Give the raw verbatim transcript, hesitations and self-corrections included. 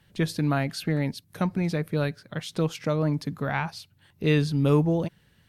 just in my experience, companies I feel like are still struggling to grasp is mobile.